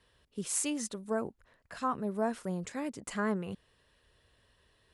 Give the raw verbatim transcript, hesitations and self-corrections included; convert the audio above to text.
He seized a rope, caught me roughly, and tried to tie me.